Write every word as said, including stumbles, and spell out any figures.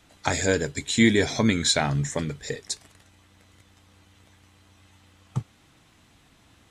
I heard a peculiar humming sound from the pit.